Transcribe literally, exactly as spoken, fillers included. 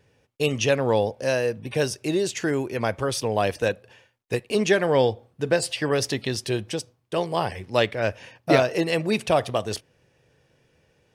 in general, uh, because it is true in my personal life that that in general, the best heuristic is to just don't lie. Like, uh, yeah. uh, and, and we've talked about this.